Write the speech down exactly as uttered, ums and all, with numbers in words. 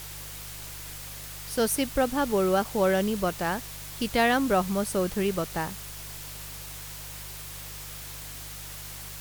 শশীপ্ৰভা বৰুৱা সোঁৱৰণী বঁটা সীতাৰাম ব্ৰহ্মচৌধুৰী বঁটা